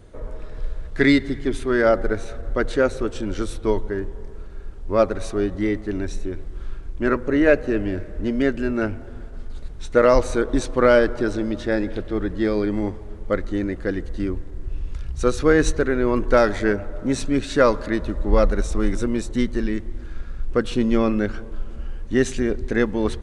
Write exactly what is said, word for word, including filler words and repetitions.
критики в свой адрес, подчас очень жестокой, в адрес своей деятельности, мероприятиями немедленно старался исправить те замечания, которые делал ему партийный коллектив. Со своей стороны он также не смягчал критику в адрес своих заместителей, подчиненных, если требовалось